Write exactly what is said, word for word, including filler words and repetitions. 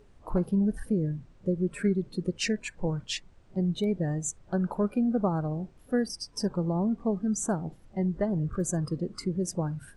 Quaking with fear, they retreated to the church porch, and Jabez, uncorking the bottle, first took a long pull himself, and then presented it to his wife.